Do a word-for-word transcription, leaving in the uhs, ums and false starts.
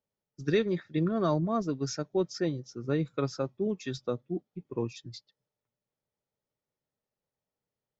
С древних времен алмазы высоко ценятся за их красоту, чистоту и прочность.